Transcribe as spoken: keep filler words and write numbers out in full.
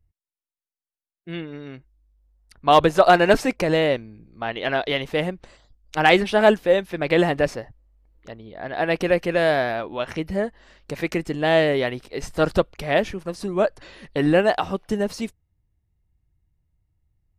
امم ما هو بالظبط انا نفس الكلام، يعني انا يعني فاهم. انا عايز اشتغل فاهم في مجال الهندسه. يعني انا انا كده كده واخدها كفكره انها يعني ستارت اب كاش، وفي نفس الوقت اللي انا احط نفسي